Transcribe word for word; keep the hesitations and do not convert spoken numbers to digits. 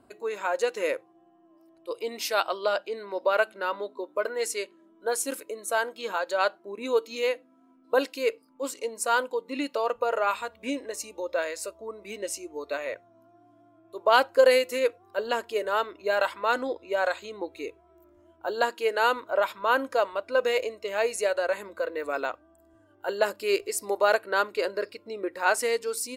कोई हाजत है तो इंशाअल्लाह इन मुबारक नामों को पढ़ने से न सिर्फ इंसान की हाजात पूरी होती है बल्कि उस इंसान को दिली तौर पर राहत भी नसीब होता है, सुकून भी नसीब होता है। तो बात कर रहे थे अल्लाह के नाम या रहमानु या रहीमु के। अल्लाह के नाम रहमान का मतलब है इंतहाई ज्यादा रहम करने वाला। अल्लाह के इस मुबारक नाम के अंदर कितनी मिठास है जो